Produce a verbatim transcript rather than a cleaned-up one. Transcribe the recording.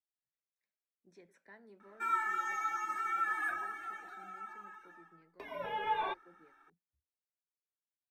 Dziecka nie wolno przyjmować okresu zarobkowej przed osiągnięciem odpowiedniego określonego wieku.